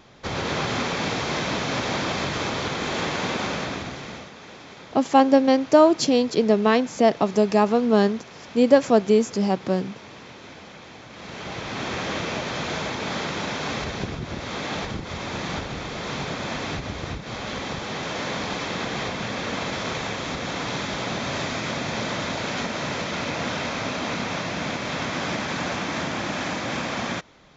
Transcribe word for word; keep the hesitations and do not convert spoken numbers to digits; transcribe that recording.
A fundamental change in the mindset of the government needed for this to happen.